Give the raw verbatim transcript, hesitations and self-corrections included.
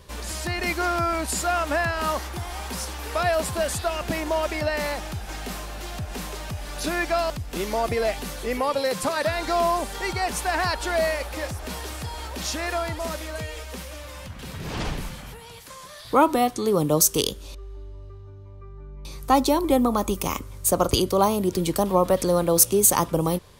Sirigu somehow fails to stop Immobile. Two goals. Immobile. Immobile, tight angle. He gets the hat-trick. Ciro Immobile. Robert Lewandowski. Tajam dan mematikan. Seperti itulah yang ditunjukkan Robert Lewandowski saat bermain